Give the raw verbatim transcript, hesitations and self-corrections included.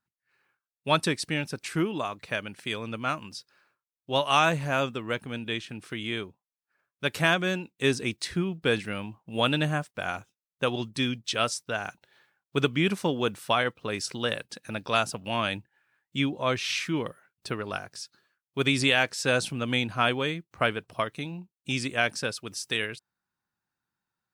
Want to experience a true log cabin feel in the mountains? Well, I have the recommendation for you. The cabin is a two-bedroom, one-and-a-half bath that will do just that. With a beautiful wood fireplace lit and a glass of wine, you are sure to relax. With easy access from the main highway, private parking, easy access with stairs,